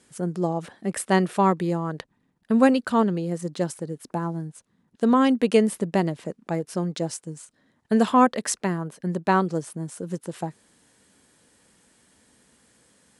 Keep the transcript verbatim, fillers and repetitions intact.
and love extend far beyond, and when economy has adjusted its balance, the mind begins to benefit by its own justice, and the heart expands in the boundlessness of its effect.